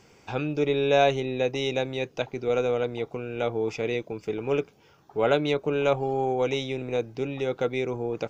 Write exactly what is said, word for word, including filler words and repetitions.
الحمد لله الذي لم يتخذ ولدا ولم يكن له شريك في الملك ولم يكن له ولي من الذل وكبيره